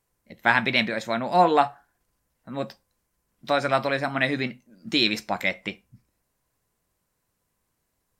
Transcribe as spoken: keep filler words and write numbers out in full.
Et vähän pidempi olisi voinut olla, mutta toisella tuli semmoinen hyvin tiivis paketti.